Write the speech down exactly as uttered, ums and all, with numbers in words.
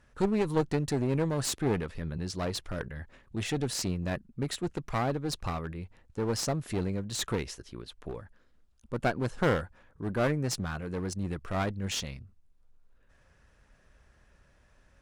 Could we have looked into the innermost spirit of him and his life's partner, we should have seen that, mixed with the pride of his poverty, there was some feeling of disgrace that he was poor, but that with her, regarding this matter, there was neither pride nor shame.